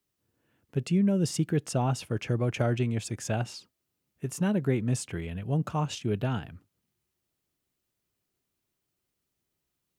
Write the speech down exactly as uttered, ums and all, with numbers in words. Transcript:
But do you know the secret sauce for turbocharging your success? It's not a great mystery, and it won't cost you a dime.